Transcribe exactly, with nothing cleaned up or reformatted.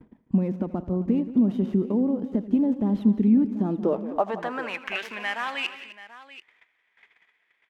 Maisto papildai nuo šešių eurų septyniasdešimt trijų centų, o vitaminai plus mineralai